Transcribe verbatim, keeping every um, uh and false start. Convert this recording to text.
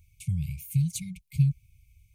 Try filtered Coke.